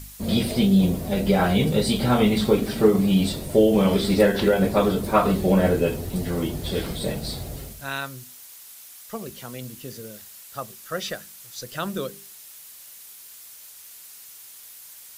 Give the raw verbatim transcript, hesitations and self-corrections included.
gifting him a game. Has he come in this week through his form and obviously his attitude around the club? Is it partly born out of the injury circumstance? Um, probably come in because of the public pressure. I've succumbed to it.